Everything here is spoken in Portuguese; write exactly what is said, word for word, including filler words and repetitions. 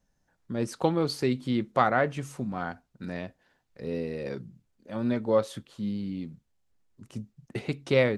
Mas como eu sei que parar de fumar, né, é, é um negócio que, que requer